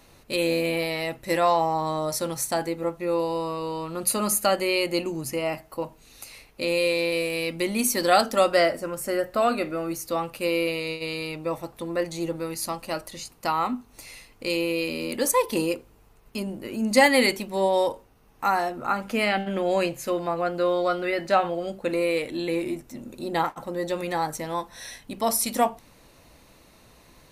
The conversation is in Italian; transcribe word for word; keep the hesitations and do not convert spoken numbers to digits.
E però sono state proprio, non sono state deluse, ecco. E bellissimo, tra l'altro, vabbè, siamo stati a Tokyo, abbiamo visto anche, abbiamo fatto un bel giro, abbiamo visto anche altre città. E lo sai che in, in genere, tipo, a- anche a noi, insomma, quando, quando viaggiamo, comunque le, le- in A- quando viaggiamo in Asia, no? I posti troppo